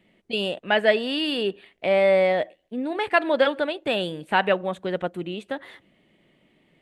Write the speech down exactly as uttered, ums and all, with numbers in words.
Sim, mas aí é, e no mercado modelo também tem, sabe, algumas coisas para turista.